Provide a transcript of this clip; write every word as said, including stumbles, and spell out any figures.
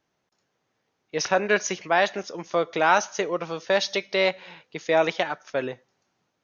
Es handelt sich meistens um verglaste oder verfestigte gefährliche Abfälle.